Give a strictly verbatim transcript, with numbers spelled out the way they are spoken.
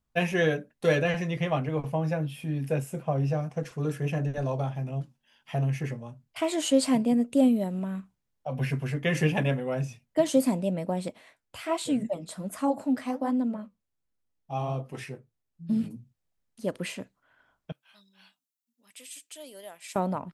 但是对，但是你可以往这个方向去再思考一下，它除了水产店老板还能还能是什么？他是水产店的店员吗？啊，不是不是，跟水产店没关系。跟水产店没关系。他是对远程操控开关的吗？啊，不是。嗯，嗯，也不是。哇，这是这有点烧脑。